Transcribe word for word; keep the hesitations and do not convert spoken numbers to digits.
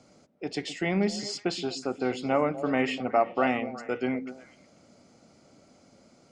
It's extremely suspicious that there's no information about brains that didn't